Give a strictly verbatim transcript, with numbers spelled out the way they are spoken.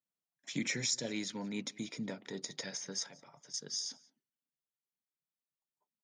Future studies will need to be conducted to test this hypothesis.